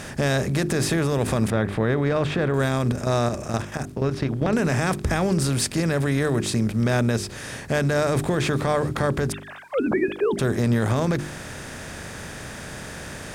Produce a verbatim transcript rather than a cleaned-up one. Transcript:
Uh, get this, here's a little fun fact for you. We all shed around, uh, a, let's see, one and a half pounds of skin every year, which seems madness. And, uh, of course, your car- carpets are in your home.